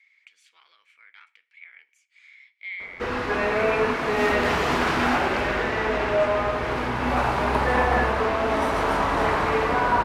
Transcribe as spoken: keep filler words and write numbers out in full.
to swallow for adoptive parents. And